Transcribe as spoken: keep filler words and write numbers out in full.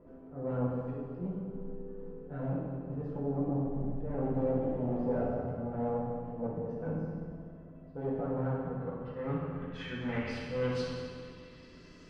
around fifty, and this one there we don't need to use it as a camera from a distance. So if I now click OK, it should make space